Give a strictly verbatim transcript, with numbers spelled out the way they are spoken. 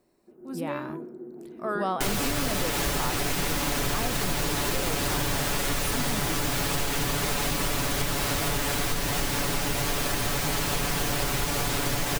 was yeah. new? Or well, I'm doing a different project. I've been doing a little